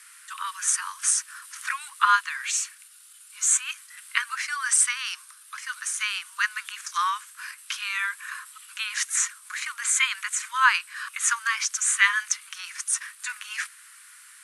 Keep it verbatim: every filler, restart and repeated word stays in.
to ourselves through others. You see? And we feel the same. We feel the same when we give love, care, gifts. We feel the same. That's why it's so nice to send gifts, to give